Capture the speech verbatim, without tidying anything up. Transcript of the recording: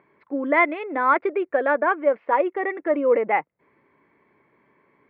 स्कूलै ने नाच दी कला दा व्यवसायीकरण करी ओड़े दा ऐ।